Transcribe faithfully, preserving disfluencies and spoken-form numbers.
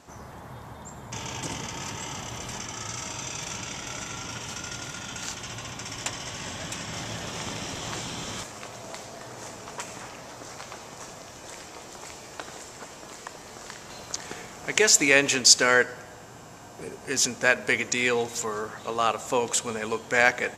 I guess the engine start isn't that big a deal for a lot of folks when they look back at